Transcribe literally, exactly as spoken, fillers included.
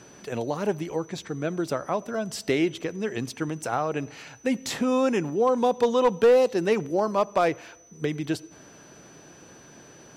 And a lot of the orchestra members are out there on stage getting their instruments out, and they tune and warm up a little bit, and they warm up by maybe just